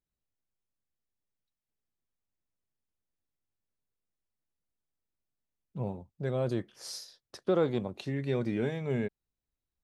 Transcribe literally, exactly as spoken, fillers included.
어, 내가 아직 특별하게 막 길게 어디 여행을